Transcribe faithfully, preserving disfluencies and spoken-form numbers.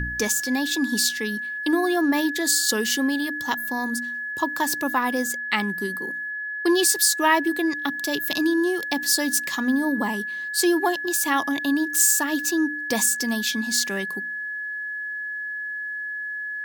Destination History in all your major social media platforms, podcast providers, and Google. When you subscribe, you'll get an update for any new episodes coming your way, so you won't miss out on any exciting Destination Historical